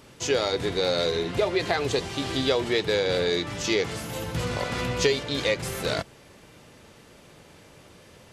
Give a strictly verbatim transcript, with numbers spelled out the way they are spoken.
是啊，这个耀越太阳城 T T 耀越的 G X， J E X 啊。